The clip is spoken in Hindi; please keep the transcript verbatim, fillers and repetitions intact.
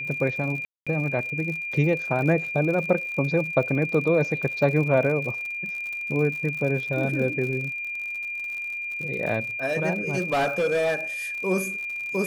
इतने परेशान होते हैं, हमें डांटते थे कि ठीक है खाना है खा लेना पर कम से कम पकने तो दो, ऐसे कच्चा क्यों खा रहे हो। वो इतनी परेशान रहती थी यार। अरे पुरानी एक बात। बात हो रहा है यार, उस उस